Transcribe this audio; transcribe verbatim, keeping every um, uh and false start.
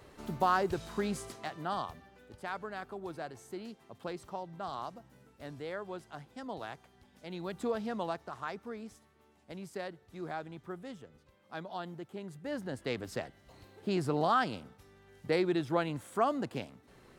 by the priests at Nob. The tabernacle was at a city, a place called Nob, and there was Ahimelech, and he went to Ahimelech, the high priest, and he said, do you have any provisions? I'm on the king's business, David said. He's lying. David is running from the king.